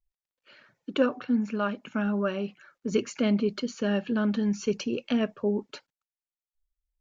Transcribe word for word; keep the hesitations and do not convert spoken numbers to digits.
The Docklands Light Railway was extended to serve London City Airport.